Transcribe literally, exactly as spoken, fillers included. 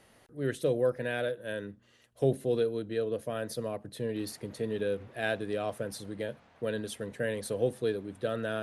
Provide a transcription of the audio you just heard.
We were still working at it and hopeful that we'd be able to find some opportunities to continue to add to the offense as we get went into spring training. So hopefully that we've done that.